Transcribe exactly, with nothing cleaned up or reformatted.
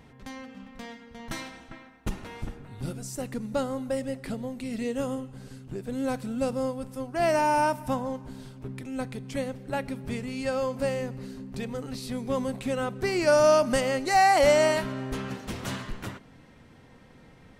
Love is like a bomb, baby, come on, get it on. Living like a lover with a red iPhone. Looking like a tramp, like a video vamp. Demolition woman, can I be your man? Yeah!